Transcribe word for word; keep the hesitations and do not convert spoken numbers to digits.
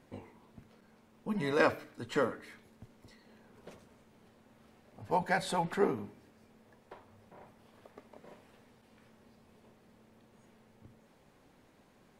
when you left the church. Folks, that's so true.